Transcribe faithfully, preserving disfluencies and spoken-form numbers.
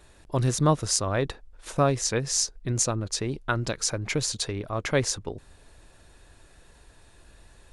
On his mother's side, phthisis, insanity, and eccentricity are traceable.